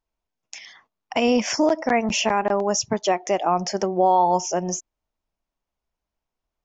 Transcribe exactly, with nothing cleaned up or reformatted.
A flickering shadow was projected onto the walls and the